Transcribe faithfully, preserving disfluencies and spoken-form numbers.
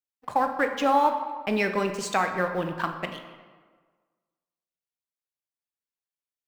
corporate job and you're going to start your own company.